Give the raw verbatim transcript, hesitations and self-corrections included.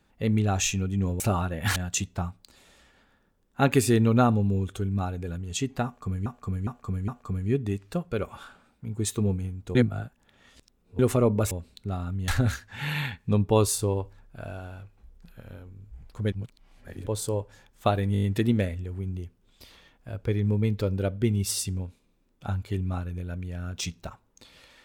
e mi lascino di nuovo stare nella città. Anche se non amo molto il mare della mia città, come vi, come vi, come vi, come vi ho detto, però in questo momento eh, lo farò abbastanza la mia. Non posso, eh, eh, come posso fare niente di meglio, quindi eh, per il momento andrà benissimo anche il mare della mia città.